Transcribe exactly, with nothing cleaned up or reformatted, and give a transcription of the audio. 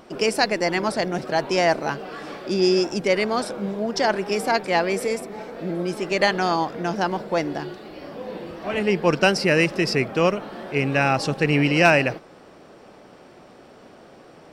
Riqueza que tenemos en nuestra tierra y, y tenemos mucha riqueza que a veces ni siquiera no, nos damos cuenta. ¿Cuál es la importancia de este sector en la sostenibilidad de las